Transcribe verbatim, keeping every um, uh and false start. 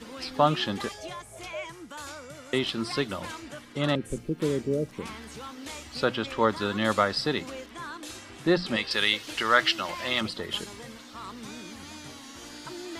its function to station signal in a particular direction, such as towards a nearby city. This makes it a directional A M station.